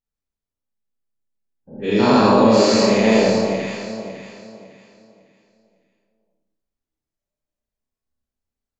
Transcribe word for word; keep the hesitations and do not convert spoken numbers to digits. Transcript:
بيتعب والله السفر جامد.